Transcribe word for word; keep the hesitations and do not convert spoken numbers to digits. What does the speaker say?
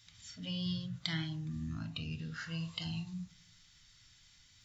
Free time. What do you do free time?